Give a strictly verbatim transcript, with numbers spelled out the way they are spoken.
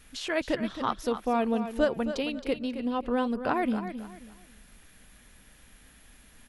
I'm sure I couldn't hop so far on one foot when Jane couldn't even hop around the garden.